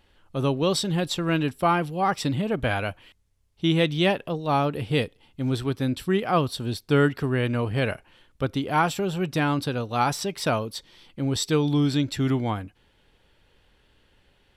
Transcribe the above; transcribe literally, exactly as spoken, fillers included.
Although Wilson had surrendered five walks and hit a batter, he had yet allowed a hit and was within three outs of his third career no-hitter. But the Astros were down to the last six outs and were still losing two to one.